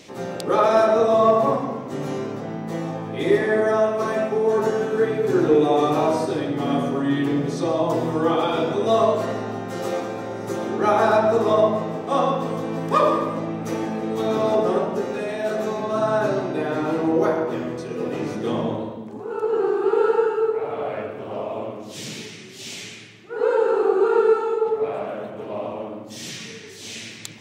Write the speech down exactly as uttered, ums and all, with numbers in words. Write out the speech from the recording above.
Right along, here on my quarter acre lot, I sing my freedom song. Right along, right along, oh, oh. Well, hunt the dandelion down and whack him till he's gone. Right along, right along.